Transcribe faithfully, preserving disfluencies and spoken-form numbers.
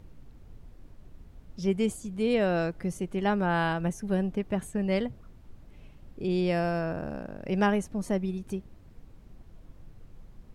J'ai décidé euh, que c'était là ma, ma souveraineté personnelle et, euh, et ma responsabilité.